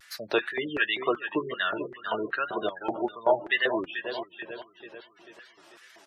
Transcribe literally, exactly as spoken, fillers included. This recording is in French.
sont accueillis à l'école communale dans le cadre d'un regroupement pédagogique.